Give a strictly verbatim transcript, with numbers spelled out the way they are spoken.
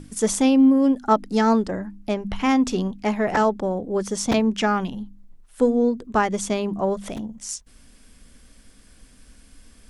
It's the same moon up yonder, and panting at her elbow was the same Johnny, fooled by the same old things.